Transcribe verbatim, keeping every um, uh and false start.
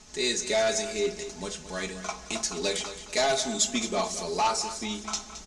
There's guys in here that much brighter, intellectual, guys who will speak about philosophy,